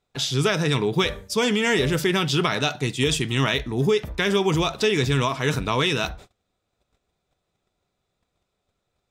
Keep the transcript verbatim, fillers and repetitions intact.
实在太像芦荟，所以鸣人也是非常直白的给角取名为芦荟。该说不说，这个形容还是很到位的。